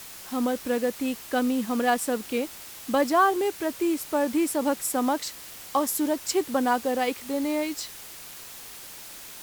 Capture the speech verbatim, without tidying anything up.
हमर प्रगतिक कमी हमरा सभकेँ बजारमे प्रतिस्पर्धी सभक समक्ष असुरक्षित बना कऽ राखि देने अछि।